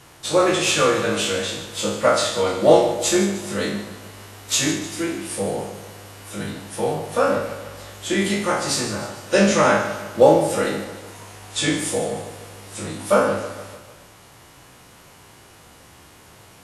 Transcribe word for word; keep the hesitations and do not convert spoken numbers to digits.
So let me just show you a demonstration. So practice going one, two, three, two, three, four, three, four, five. So you keep practicing that. Then try one, three, two, four, three, five.